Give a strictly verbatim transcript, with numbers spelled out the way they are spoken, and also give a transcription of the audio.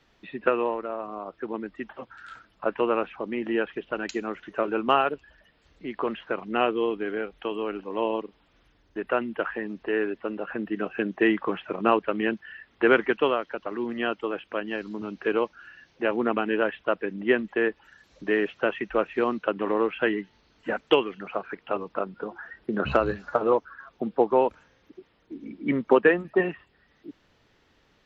visitado ahora hace un momentito a todas las familias que están aquí en el Hospital del Mar y consternado de ver todo el dolor de tanta gente, de tanta gente inocente, y consternado también de ver que toda Cataluña, toda España, el mundo entero, de alguna manera está pendiente de esta situación tan dolorosa y, y a todos nos ha afectado tanto y nos ha dejado un poco impotentes